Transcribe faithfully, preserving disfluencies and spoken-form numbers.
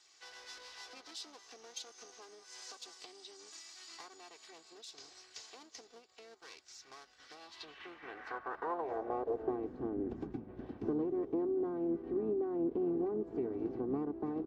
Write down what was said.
The addition of commercial components such as engines, automatic transmissions, and complete air brakes mark vast improvements over earlier Model five tons. The later M nine thirty-nine A one series were modified